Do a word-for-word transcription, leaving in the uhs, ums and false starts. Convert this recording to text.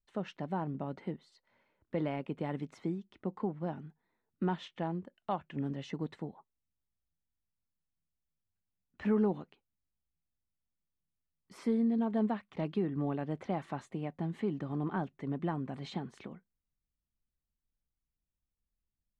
första varmbadhus, beläget i Arvidsvik på Koön, Marstrand arton tjugotvå. Prolog. Synen av den vackra gulmålade träfastigheten fyllde honom alltid med blandade känslor.